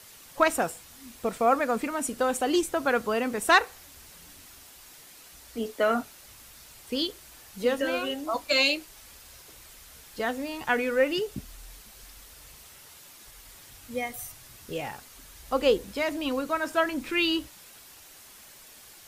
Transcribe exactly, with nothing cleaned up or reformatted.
Juezas, por favor me confirman si todo está listo para poder empezar. Listo. ¿Sí? Jasmine. Ok. Jasmine, are you ready? Yes. Yeah. Okay, Jasmine, we're gonna start in three,